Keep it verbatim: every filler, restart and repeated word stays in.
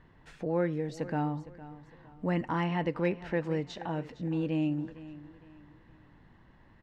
four years ago, when I had the great privilege of meeting